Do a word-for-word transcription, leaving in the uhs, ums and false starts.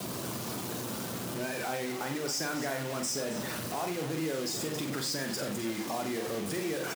I, I knew a sound guy who once said, audio video is fifty percent of the audio of video.